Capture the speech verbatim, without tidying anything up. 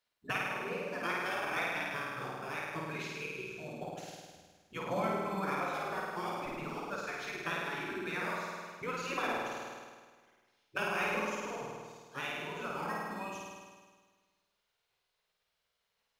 Dapprima la write a like published eighty-four books. You go to amazon dot com in the author section, type Ayush Beros, you'll see my books. Now I use tools. I use a lot of tools